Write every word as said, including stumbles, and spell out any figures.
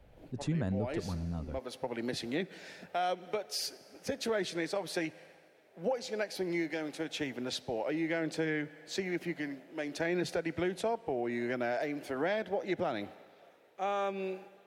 The two men looked at one another. Mother's probably missing you. Um, but the situation is, obviously, what is your next thing you're going to achieve in the sport? Are you going to see if you can maintain a steady blue top, or are you going to aim for red? What are you planning? Um,